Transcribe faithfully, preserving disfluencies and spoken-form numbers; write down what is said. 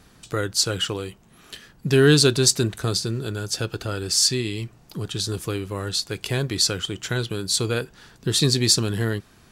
spread sexually. There is a distant cousin, and that's hepatitis C, which is in the flavivirus, that can be sexually transmitted, so that there seems to be some inherent